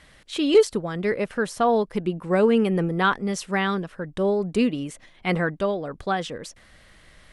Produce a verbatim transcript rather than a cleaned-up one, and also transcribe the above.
She used to wonder if her soul could be growing in the monotonous round of her dull duties and her duller pleasures.